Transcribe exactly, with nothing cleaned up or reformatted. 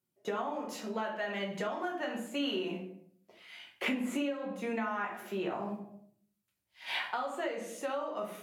Don't let them in. Don't let them see. Conceal, do not feel. Elsa is so afraid